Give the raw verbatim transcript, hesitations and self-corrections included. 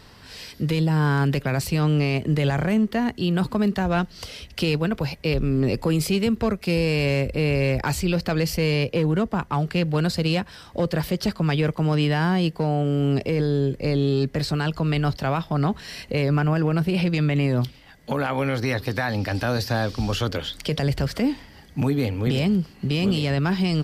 de la declaración eh, de la renta, y nos comentaba que bueno pues eh, coinciden porque eh, así lo establece Europa, aunque bueno sería otras fechas con mayor comodidad y con el, el personal con menos trabajo, ¿no? Eh, Manuel, buenos días y bienvenido. Hola, buenos días, ¿qué tal? Encantado de estar con vosotros. ¿Qué tal está usted? Muy bien, muy bien. Bien, bien, y bien. Además en